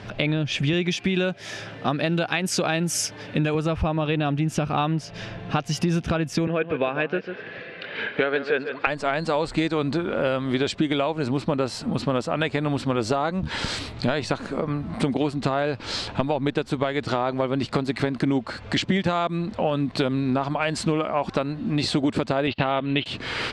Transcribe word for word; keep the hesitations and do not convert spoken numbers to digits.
Enge, schwierige Spiele. Am Ende eins zu eins in der Ursa Farm Arena am Dienstagabend. Hat sich diese Tradition heute bewahrheitet? Ja, wenn es eins eins ausgeht und ähm, wie das Spiel gelaufen ist, muss man das, muss man das anerkennen und muss man das sagen. Ja, ich sag, ähm, zum großen Teil haben wir auch mit dazu beigetragen, weil wir nicht konsequent genug gespielt haben und ähm, nach dem eins null auch dann nicht so gut verteidigt haben, nicht